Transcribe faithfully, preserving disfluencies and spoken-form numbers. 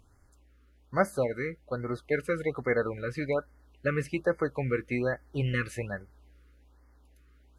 Más tarde, cuando los persas recuperaron la ciudad, la mezquita fue convertida en arsenal.